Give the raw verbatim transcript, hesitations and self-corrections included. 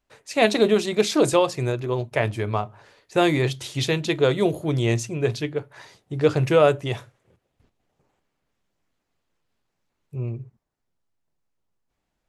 现在这个就是一个社交型的这种感觉嘛，相当于也是提升这个用户粘性的这个一个很重要的点。嗯